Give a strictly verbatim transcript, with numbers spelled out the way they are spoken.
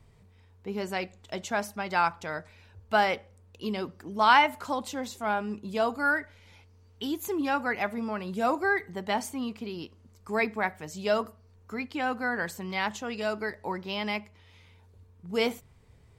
because I, I trust my doctor. But, you know, live cultures from yogurt, eat some yogurt every morning. Yogurt, the best thing you could eat. Great breakfast. Yog- Greek yogurt or some natural yogurt, organic, with